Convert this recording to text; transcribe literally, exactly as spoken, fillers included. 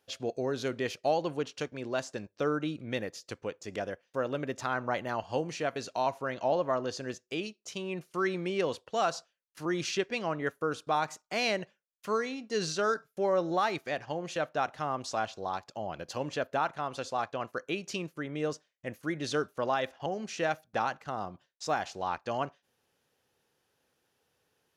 orzo dish, all of which took me less than thirty minutes to put together. For a limited time right now, Home Chef is offering all of our listeners eighteen free meals, plus free shipping on your first box and free dessert for life at homechef.com slash locked on. That's homechef.com slash locked on for eighteen free meals and free dessert for life. homechef.com slash locked on.